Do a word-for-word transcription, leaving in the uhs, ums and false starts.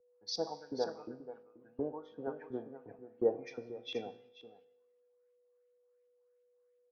une cinquantaine d'albums, de nombreuses couvertures de livres et affiches originales.